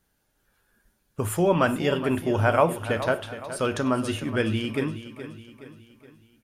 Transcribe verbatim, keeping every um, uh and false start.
Bevor man irgendwo heraufklettert, sollte man sich überlegen,